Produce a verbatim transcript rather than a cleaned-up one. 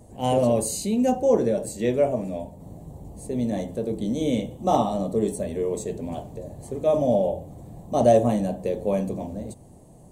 あのシンガポールで私 J ブラハムのセミナー行った時に、まあ、あの鳥内さんいろいろ教えてもらって、それからもう、まあ、大ファンになって講演とかもね